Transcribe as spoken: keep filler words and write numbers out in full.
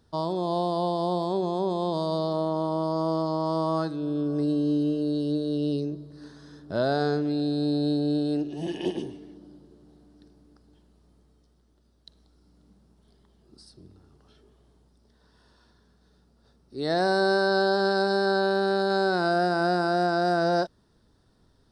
آمين. بسم الله الرحمن الرحيم. يا